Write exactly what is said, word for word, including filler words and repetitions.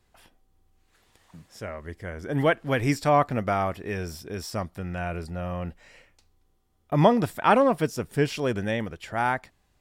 So because and what, what he's talking about is is something that is known among the I don't know if it's officially the name of the track,